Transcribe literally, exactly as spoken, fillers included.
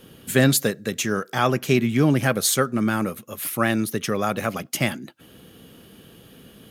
Vince, that, that you're allocated, you only have a certain amount of, of friends that you're allowed to have, like ten.